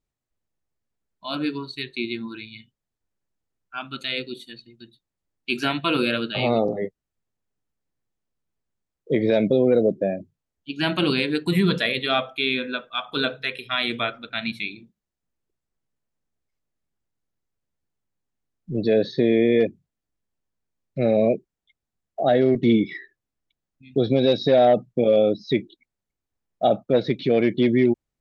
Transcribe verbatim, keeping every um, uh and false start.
और भी बहुत सी चीजें हो रही हैं। आप बताइए कुछ ऐसे कुछ एग्जाम्पल वगैरह बताइए हाँ कुछ। भाई, एग्जाम्पल वगैरह बताएं। एग्जाम्पल वगैरह कुछ भी बताइए जो आपके मतलब आपको लगता है कि हाँ ये बात बतानी चाहिए। जैसे आईओटी, हम्म। उसमें जैसे आप अ, सिक, आपका सिक्योरिटी भी